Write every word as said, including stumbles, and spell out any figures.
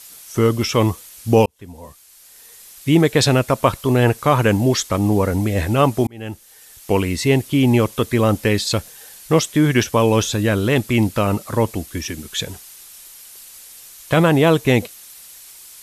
Ferguson, Baltimore. Viime kesänä tapahtuneen kahden mustan nuoren miehen ampuminen poliisien kiinniottotilanteissa nosti Yhdysvalloissa jälleen pintaan rotukysymyksen. Tämän jälkeen